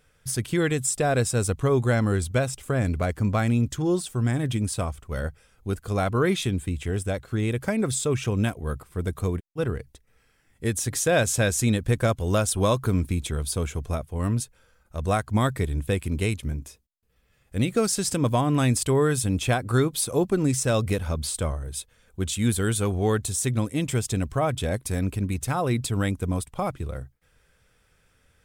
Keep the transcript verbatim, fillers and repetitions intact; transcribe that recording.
secured its status as a programmer's best friend by combining tools for managing software with collaboration features that create a kind of social network for the code literate. Its success has seen it pick up a less welcome feature of social platforms, a black market in fake engagement. An ecosystem of online stores and chat groups openly sell GitHub stars, which users award to signal interest in a project and can be tallied to rank the most popular.